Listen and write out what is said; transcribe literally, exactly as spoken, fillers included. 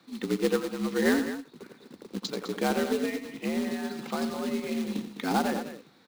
Did we get everything over here? Looks like we got everything, and finally got it.